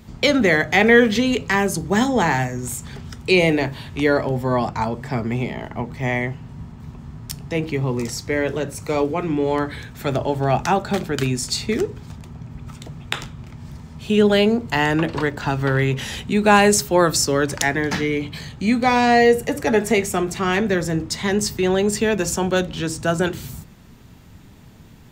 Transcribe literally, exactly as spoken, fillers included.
in their energy as well as in your overall outcome here, okay? Thank you, Holy Spirit. Let's go one more for the overall outcome for these two. Healing and recovery. You guys, Four of Swords energy. You guys, it's going to take some time. There's intense feelings here that somebody just doesn't